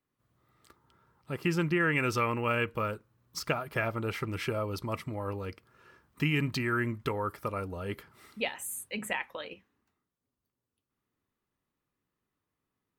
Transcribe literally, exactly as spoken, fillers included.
Like, he's endearing in his own way, but Scott Cavendish from the show is much more like the endearing dork that I like. Yes, exactly.